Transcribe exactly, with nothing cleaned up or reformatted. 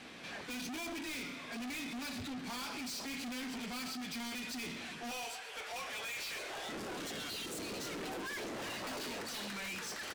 There's nobody in the main political parties speaking out for the vast majority of the population.